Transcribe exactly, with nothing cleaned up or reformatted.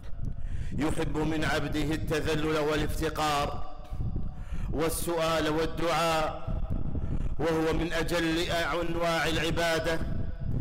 يحب من عبده التذلل والافتقار والسؤال والدعاء، وهو من أجل أنواع العبادة